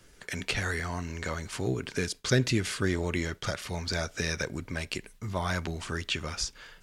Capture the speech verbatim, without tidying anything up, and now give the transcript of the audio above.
and carry on going forward. There's plenty of free audio platforms out there that would make it viable for each of us